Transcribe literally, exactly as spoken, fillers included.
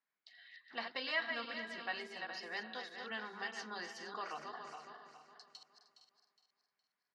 Las peleas no principales en los eventos duran un máximo de cinco rondas.